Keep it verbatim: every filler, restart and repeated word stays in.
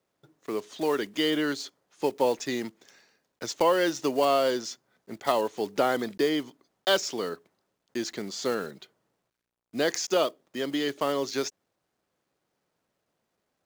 for the Florida Gators football team. As far as the wise and powerful Diamond Dave Essler is concerned. Next up, the N B A Finals just